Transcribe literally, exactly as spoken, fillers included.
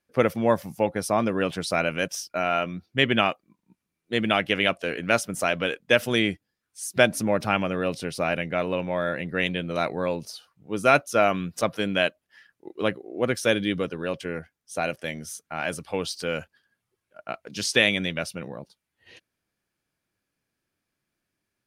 put a more focus on the realtor side of it. Um, maybe not, maybe not giving up the investment side, but definitely spent some more time on the realtor side and got a little more ingrained into that world. Was that um, something that, like, what excited you about the realtor side of things uh, as opposed to uh, just staying in the investment world?